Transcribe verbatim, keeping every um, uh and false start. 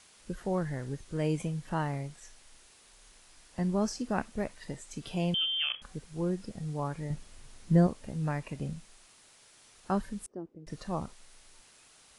before her with blazing fires. And whilst he got breakfast he came with wood and water, milk and marketing, often stopping to talk.